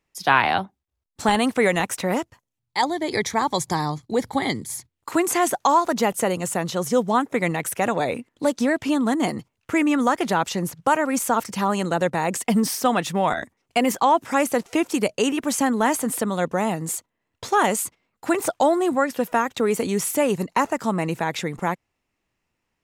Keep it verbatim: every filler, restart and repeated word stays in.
style. Planning for your next trip? Elevate your travel style with Quince. Quince has all the jet-setting essentials you'll want for your next getaway, like European linen, premium luggage options, buttery soft Italian leather bags, and so much more. And is all priced at fifty to eighty percent less than similar brands. Plus, Quince only works with factories that use safe and ethical manufacturing practices.